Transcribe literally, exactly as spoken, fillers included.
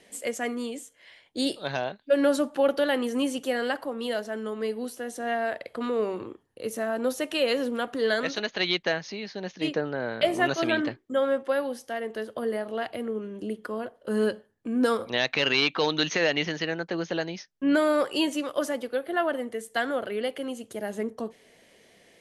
es, es anís. Y Ajá. yo no soporto el anís ni siquiera en la comida, o sea, no me gusta esa, como, esa, no sé qué es, es una Es planta. una estrellita, sí, es una estrellita, Sí, una, esa una cosa semillita. no me puede gustar, entonces olerla en un licor, ugh, no. Ah, qué rico, un dulce de anís, ¿en serio no te gusta el anís? No, y encima, o sea, yo creo que el aguardiente es tan horrible que ni siquiera hacen coca.